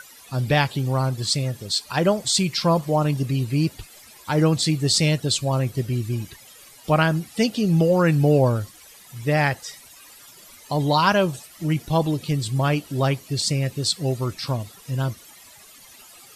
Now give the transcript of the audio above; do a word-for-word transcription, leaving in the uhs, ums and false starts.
on backing Ron DeSantis. I don't see Trump wanting to be Veep. I don't see DeSantis wanting to be Veep. But I'm thinking more and more that a lot of Republicans might like DeSantis over Trump. And I'm